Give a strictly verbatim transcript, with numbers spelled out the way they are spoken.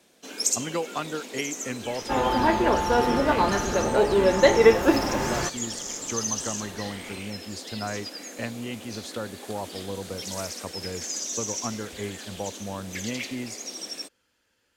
I'm going to go under eight in Baltimore. 할 필요 없어요. 소장 안 해도 되고. 어, 왠데? 이랬지. Yankees, Jordan Montgomery going for the Yankees tonight. And the Yankees have started to cool off a little bit in the last couple days. So I'll go under eight in Baltimore and the Yankees.